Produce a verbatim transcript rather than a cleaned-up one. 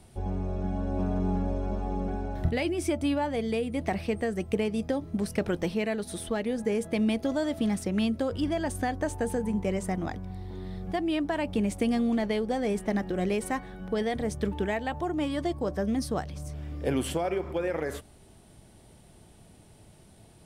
La iniciativa de ley de tarjetas de crédito busca proteger a los usuarios de este método de financiamiento y de las altas tasas de interés anual. También para quienes tengan una deuda de esta naturaleza puedan reestructurarla por medio de cuotas mensuales. El usuario puede reestructurar